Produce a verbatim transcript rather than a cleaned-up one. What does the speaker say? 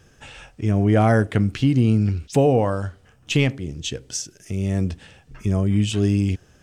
You know, we are competing for championships, and, you know, usually